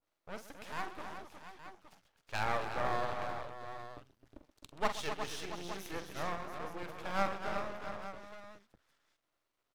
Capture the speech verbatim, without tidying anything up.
Where's the cow gone? Cow gone. Washing machine sitting on with cow gone.